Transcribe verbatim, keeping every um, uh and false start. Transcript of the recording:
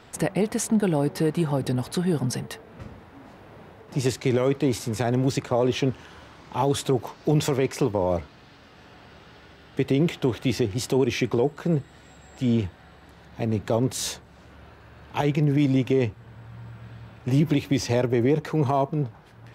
Der ältesten Geläute, die heute noch zu hören sind. Dieses Geläute ist in seinem musikalischen Ausdruck unverwechselbar. Bedingt durch diese historischen Glocken, die eine ganz eigenwillige, lieblich bis herbe Wirkung haben.